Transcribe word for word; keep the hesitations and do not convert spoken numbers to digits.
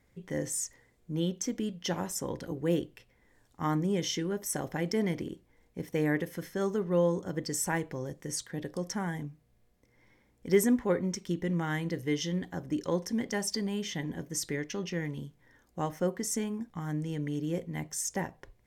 this need to be jostled awake on the issue of self-identity if they are to fulfill the role of a disciple at this critical time. It is important to keep in mind a vision of the ultimate destination of the spiritual journey while focusing on the immediate next step.